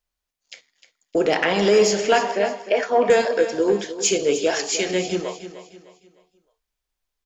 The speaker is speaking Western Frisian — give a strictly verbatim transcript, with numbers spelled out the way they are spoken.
Oer de einleaze flakte echode it lûd tsjin de jacht tsjin de himel.